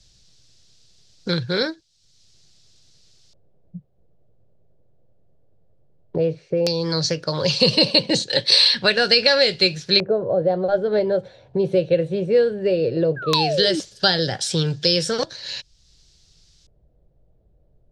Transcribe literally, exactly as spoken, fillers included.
Ujú. Ese no sé cómo es. Bueno, déjame, te explico, o sea, más o menos mis ejercicios de lo que es la espalda sin peso.